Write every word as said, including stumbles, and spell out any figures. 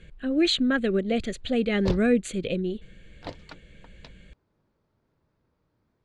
I wish Mother would let us play down the road, said Emmy.